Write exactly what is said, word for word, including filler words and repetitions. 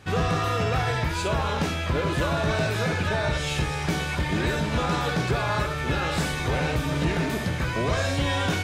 The lights on, there's always a catch. In the darkness, when you, when you